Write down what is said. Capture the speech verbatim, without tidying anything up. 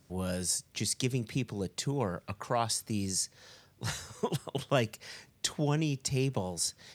was just giving people a tour across these like twenty tables